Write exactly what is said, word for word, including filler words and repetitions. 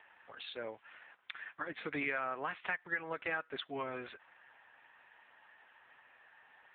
So, all right, so the uh, last attack we're going to look at, this was